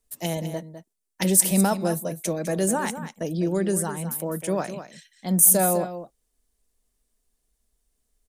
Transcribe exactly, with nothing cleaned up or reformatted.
And I just came up with like Joy by Design, that you were designed for joy. And so